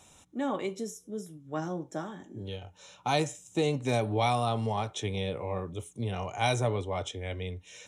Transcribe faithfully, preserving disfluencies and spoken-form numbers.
No, it just was well done. Yeah. I think that while I'm watching it or the f you know, as I was watching it, I mean,